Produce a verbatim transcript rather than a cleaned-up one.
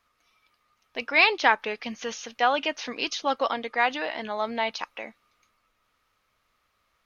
The Grand Chapter consists of delegates from each local undergraduate and alumni chapter.